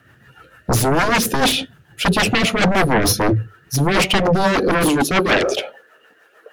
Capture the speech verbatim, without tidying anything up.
Zły jesteś? Przecież masz ładne włosy, zwłaszcza gdy rozrzuca wiatr.